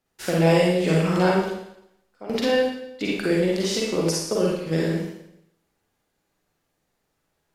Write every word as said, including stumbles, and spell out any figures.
Fräulein Johanna konnte die königliche Gunst zurückgewinnen.